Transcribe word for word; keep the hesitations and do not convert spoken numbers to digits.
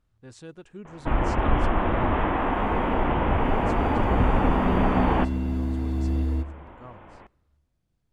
They said that Hood resolved stands in the